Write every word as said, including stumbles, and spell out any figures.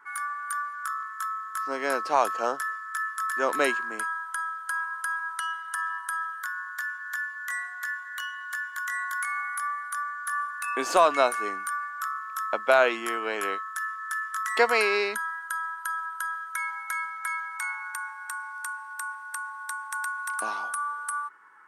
I'm not gonna talk, huh? Don't make me. We saw nothing. About a year later. Come here! Ow.